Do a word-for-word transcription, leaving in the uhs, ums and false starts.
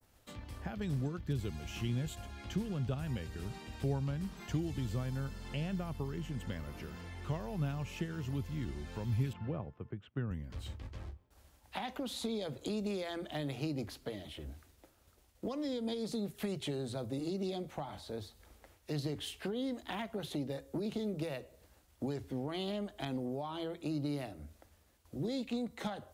Having worked as a machinist, tool and die maker, foreman, tool designer, and operations manager, Carl now shares with you from his wealth of experience. Accuracy of E D M and heat expansion. One of the amazing features of the E D M process is the extreme accuracy that we can get with RAM and wire E D M. We can cut